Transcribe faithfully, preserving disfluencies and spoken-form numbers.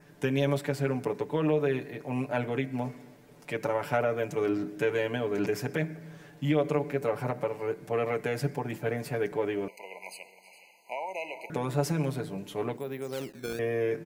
Teníamos que hacer un protocolo, de un algoritmo que trabajara dentro del T D M o del D C P y otro que trabajara por R T S por diferencia de código de programación. Ahora lo que todos hacemos es un solo código de, de